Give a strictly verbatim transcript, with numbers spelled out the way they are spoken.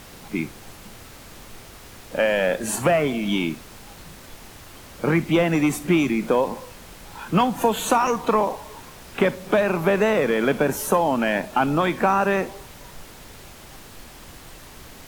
eh, svegli, ripieni di spirito, non fosse altro che per vedere le persone a noi care